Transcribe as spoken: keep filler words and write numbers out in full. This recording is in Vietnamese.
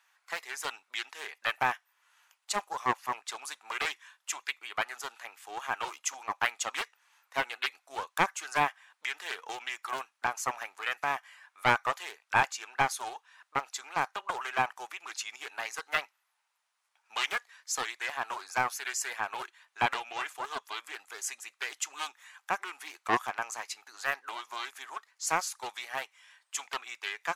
thay thế dần biến thể Delta. Trong cuộc họp phòng chống dịch mới đây, Chủ tịch Ủy ban Nhân dân thành phố Hà Nội Chu Ngọc Anh cho biết, theo nhận định của các chuyên gia, biến thể Omicron đang song hành với Delta và có thể đã chiếm đa số, bằng chứng là tốc độ lây lan covid mười chín hiện nay rất nhanh. Mới nhất, Sở Y tế Hà Nội giao xê đê xê Hà Nội là đầu mối phối hợp với Viện Vệ sinh Dịch tễ Trung ương, các đơn vị có khả năng giải trình tự gen đối với virus SARS-xê o vê hai, Trung tâm Y tế các